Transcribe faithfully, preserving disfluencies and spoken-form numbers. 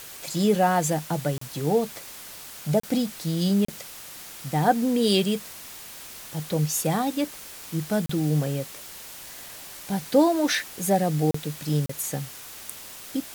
три раза обойдет, да прикинет, да обмерит, потом сядет и подумает. Потом уж за работу примется.